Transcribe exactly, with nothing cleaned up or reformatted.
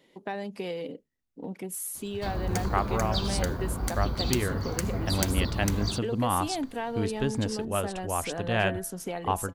enfocada en que, en que siga adelante, Proper que no officer brought the beer, and when the attendants of the mosque, whose business it was to wash the dead, offered